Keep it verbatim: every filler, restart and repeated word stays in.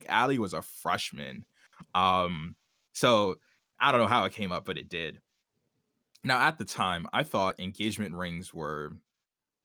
Allie was a freshman. Um, so I don't know how it came up, but it did. Now, at the time, I thought engagement rings were